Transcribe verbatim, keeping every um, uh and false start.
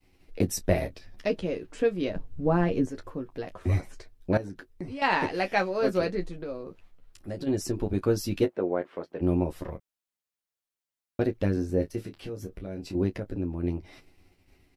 It's bad. Okay, trivia. Why is it called Black Frost? Why is it... Yeah, like I've always okay. wanted to know. That one is simple because you get the white frost, the normal frost. What it does is that if it kills the plant, you wake up in the morning,